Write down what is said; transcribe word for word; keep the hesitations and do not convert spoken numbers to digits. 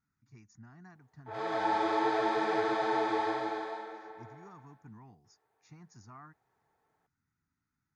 indicates nine out of ten. If you have open rolls, chances are